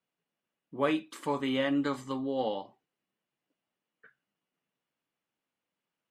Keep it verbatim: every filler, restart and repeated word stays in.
Wait for the end of the war.